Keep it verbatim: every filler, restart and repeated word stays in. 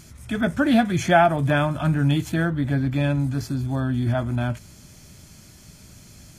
Give a pretty heavy shadow down underneath here because, again, this is where you have a natural